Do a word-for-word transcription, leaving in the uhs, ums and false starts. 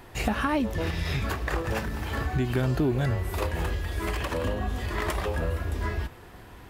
Ya hai. Digantungan.